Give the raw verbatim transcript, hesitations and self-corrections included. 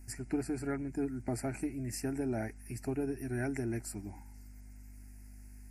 Las Escrituras es realmente el pasaje inicial de la historia de, real del Éxodo.